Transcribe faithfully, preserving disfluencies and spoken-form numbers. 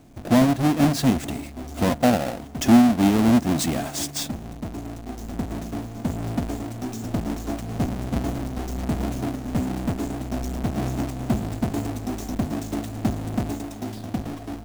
Quality and safety for all two-wheel enthusiasts.